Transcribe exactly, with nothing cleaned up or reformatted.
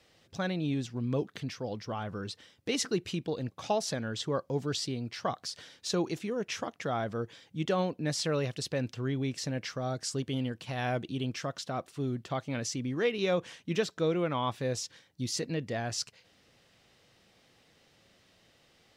planning to use remote control drivers, basically people in call centers who are overseeing trucks. So if you're a truck driver, you don't necessarily have to spend three weeks in a truck, sleeping in your cab, eating truck stop food, talking on a C B radio. You just go to an office, you sit in a desk.